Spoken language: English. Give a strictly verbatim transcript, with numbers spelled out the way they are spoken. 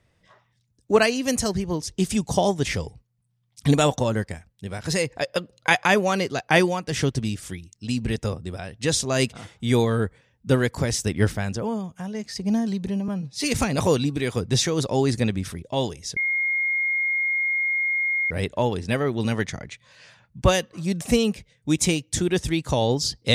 What I even tell people is, if you call the show, halimbawa caller ka, diba? Kasi I, I I want it like I want the show to be free, libre to, diba? Just like ah. your the request that your fans are, oh, Alex, sige na, libre naman. Sige, fine, ako, libre ako. The show is always going to be free, always. Right? Always. Never, we'll never charge. But you'd think we take two to three calls